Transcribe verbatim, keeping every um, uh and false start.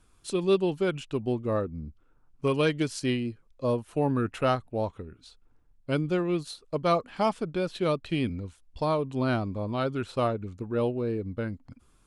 It's a little vegetable garden, the legacy of former track walkers. And there was about half a desiatin of plowed land on either side of the railway embankment.